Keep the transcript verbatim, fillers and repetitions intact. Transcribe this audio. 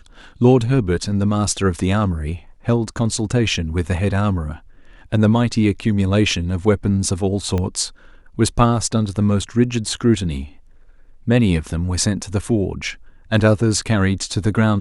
Lord Herbert and the Master of the Armoury held consultation with the head armourer, and the mighty accumulation of weapons of all sorts was passed under the most rigid scrutiny. Many of them were sent to the forge, and others carried to the ground